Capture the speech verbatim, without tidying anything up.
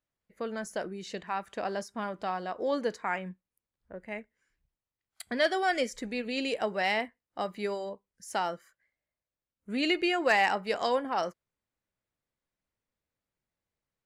gratefulness that we should have to Allah subhanahu wa ta'ala all the time. Okay. Another one is to be really aware of yourself. Really be aware of your own health.